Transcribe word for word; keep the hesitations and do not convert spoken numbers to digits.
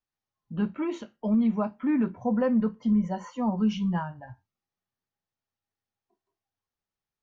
De plus, on n'y voit plus le problème d'optimisation original.